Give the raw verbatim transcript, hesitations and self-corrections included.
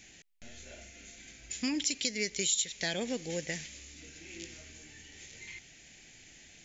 мультики две тысячи второго года